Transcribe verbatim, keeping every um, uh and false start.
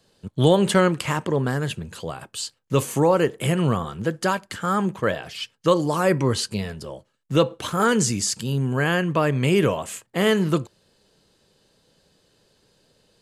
Long-term capital management collapse, the fraud at Enron, the dot-com crash, the LIBOR scandal, the Ponzi scheme ran by Madoff, and the